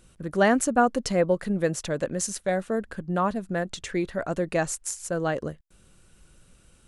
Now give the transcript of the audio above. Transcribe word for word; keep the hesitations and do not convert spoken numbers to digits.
But a glance about the table convinced her that Missus Fairford could not have meant to treat her other guests so lightly.